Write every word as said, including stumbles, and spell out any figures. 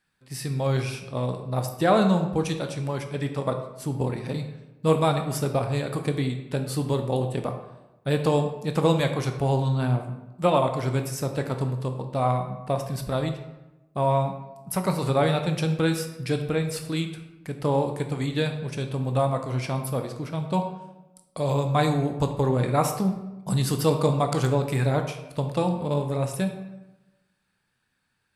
Ty si môžeš na vzdialenom počítači môžeš editovať súbory, hej? Normálne u seba, hej? Ako keby ten súbor bol u teba. A je to, je to veľmi akože pohodlné a veľa akože vecí sa vďaka tomuto dá, dá s tým spraviť. A celkom som zvedavý na ten JetBrains, JetBrains Fleet, keď to, keď to vyjde, určite tomu dám akože šancu a vyskúšam to. Uh, majú podporu aj Rastu. Oni sú celkom akože veľký hráč v tomto uh, v Raste.